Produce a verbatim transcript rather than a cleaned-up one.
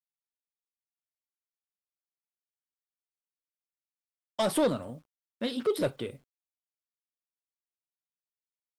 あ、そうなの？え、いくつだっけ？